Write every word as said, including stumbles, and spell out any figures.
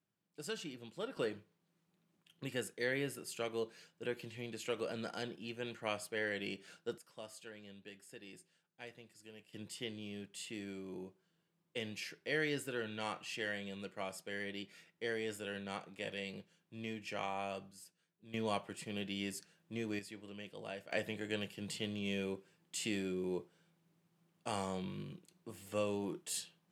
especially even politically, because areas that struggle, that are continuing to struggle, and the uneven prosperity that's clustering in big cities, I think is going to continue to, in tr- areas that are not sharing in the prosperity, areas that are not getting new jobs, new opportunities, new ways to be able to make a life, I think are going to continue to um, vote